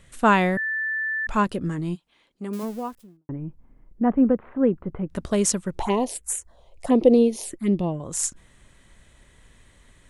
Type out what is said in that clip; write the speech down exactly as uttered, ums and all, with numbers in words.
Fire. Pocket money. No more walking money. Nothing but sleep to take the place of repasts, companies, and balls.